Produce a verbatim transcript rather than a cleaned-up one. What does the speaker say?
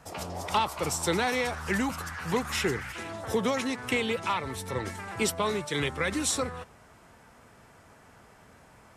Автор сценария Люк Брукшир. Художник Келли Армстронг. Исполнительный продюсер